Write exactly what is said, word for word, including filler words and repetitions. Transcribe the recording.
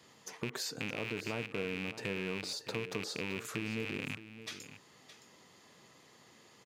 Books and other library materials totals over three million.